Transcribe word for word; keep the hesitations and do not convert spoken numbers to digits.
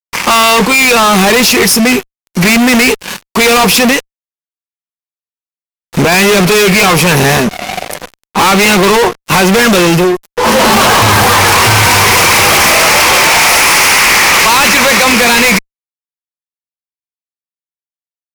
आ, कोई हरे शेड्स में, ग्रीन में नहीं, कोई और ऑप्शन है? भाई अब तो एक ही ऑप्शन है, आप यहाँ करो हस्बैंड बदल दो, पांच रुपए कम कराने